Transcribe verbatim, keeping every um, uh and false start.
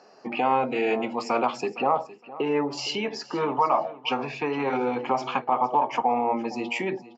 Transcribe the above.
bien, les niveaux salaires, c'est bien. Et aussi parce que voilà, j'avais fait euh, classe préparatoire durant mes études.